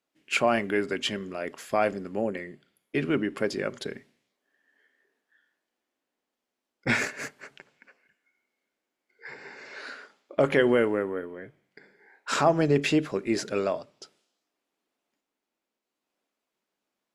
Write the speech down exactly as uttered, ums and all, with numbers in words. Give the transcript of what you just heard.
try and go to the gym like five in the morning, it will be pretty empty. Okay, wait, wait, wait, wait. How many people is a lot?